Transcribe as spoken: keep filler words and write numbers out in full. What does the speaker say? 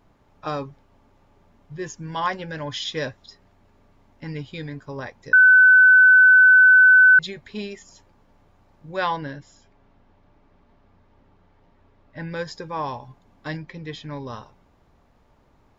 of this monumental shift in the human collective. You peace, wellness, and most of all, unconditional love.